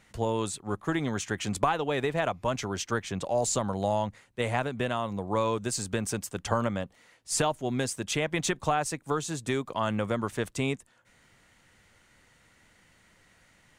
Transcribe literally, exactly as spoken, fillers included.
impose recruiting restrictions. By the way, they've had a bunch of restrictions all summer long. They haven't been out on the road. This has been since the tournament. Self will miss the Championship Classic versus Duke on November fifteenth.